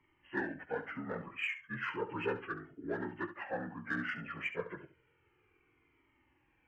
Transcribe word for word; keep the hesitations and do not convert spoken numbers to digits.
filled by two members, each representing one of the congregations respectively.